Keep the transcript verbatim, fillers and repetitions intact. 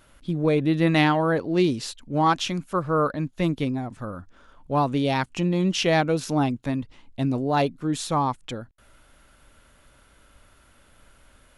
He waited an hour at least, watching for her and thinking of her, while the afternoon shadows lengthened and the light grew softer.